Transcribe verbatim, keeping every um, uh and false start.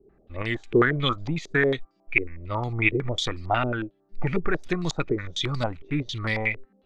En esto Él nos dice que no miremos el mal, que no prestemos atención al chisme,